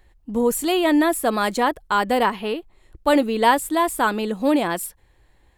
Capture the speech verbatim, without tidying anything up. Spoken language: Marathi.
भोसले यांना समाजात आदर आहे, पण विलासला सामील होण्यास